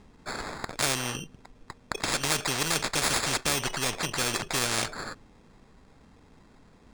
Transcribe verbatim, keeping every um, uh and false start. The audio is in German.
Ähm, ich habe halt gewundert, dass es nicht beide überhaupt gibt, weil der